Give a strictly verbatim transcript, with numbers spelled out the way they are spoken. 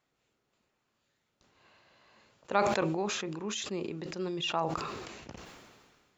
трактор гоша игрушечный и бетономешалка